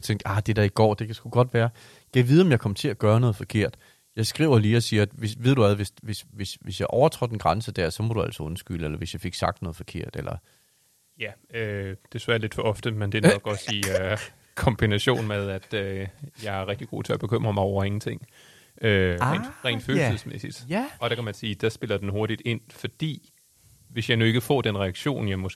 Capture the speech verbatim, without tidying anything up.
Jeg tænkte, ah, det der i går, det kan sgu godt være. Jeg ved, om jeg kommer til at gøre noget forkert. Jeg skriver lige og siger, at hvis, ved du hvad, hvis, hvis, hvis, hvis jeg overtrådte en grænse der, så må du altså undskylde, eller hvis jeg fik sagt noget forkert, eller... Ja, øh, desværre lidt for ofte, men det er nok også i øh, kombination med, at øh, jeg er rigtig god til at bekymre mig over ingenting. Øh, ah, rent rent følelsesmæssigt. Yeah. Yeah. Og der kan man sige, der spiller den hurtigt ind, fordi hvis jeg nu ikke får den reaktion, jeg måske